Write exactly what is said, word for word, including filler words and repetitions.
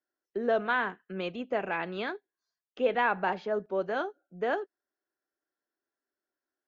La mar Mediterrània quedà baix el poder de